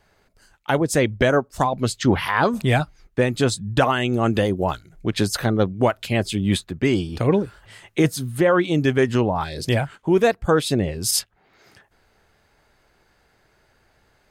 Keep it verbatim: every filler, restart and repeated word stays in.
I would say, better problems to have yeah. than just dying on day one, which is kind of what cancer used to be. Totally. It's very individualized. Yeah. Who that person is.